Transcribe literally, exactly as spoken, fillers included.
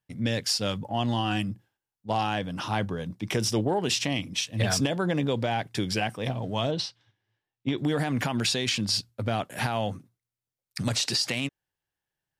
mix of online, live, and hybrid, because the world has changed and yeah. it's never going to go back to exactly how it was. We were having conversations about how much disdain